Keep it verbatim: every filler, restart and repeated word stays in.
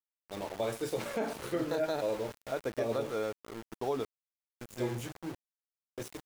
Non, non, on va rester sur la première, pardon. Ah, t'inquiète pas, c'est drôle. Donc, du coup, est-ce que